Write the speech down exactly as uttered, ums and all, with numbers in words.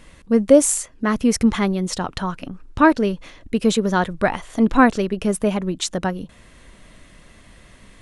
With this, Matthew's companion stopped talking, partly because she was out of breath, and partly because they had reached the buggy.